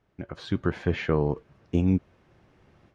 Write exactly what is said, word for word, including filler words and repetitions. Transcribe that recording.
of superficial ing